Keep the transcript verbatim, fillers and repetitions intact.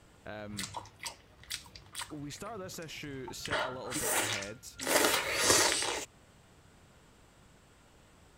Um, we start this issue set a little bit ahead.